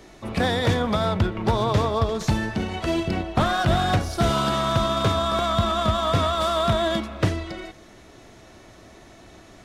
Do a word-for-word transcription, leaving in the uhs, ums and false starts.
Came and it was out of sight.